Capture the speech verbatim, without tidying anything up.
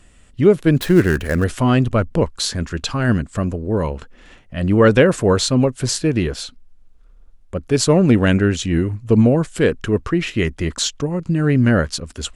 You have been tutored and refined by books and retirement from the world, and you are therefore somewhat fastidious. But this only renders you the more fit to appreciate the extraordinary merits of this